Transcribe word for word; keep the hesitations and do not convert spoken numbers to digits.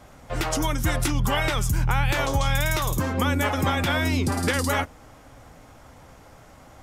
two hundred fifty-two grams, I am who I am. My name is my name. That rap.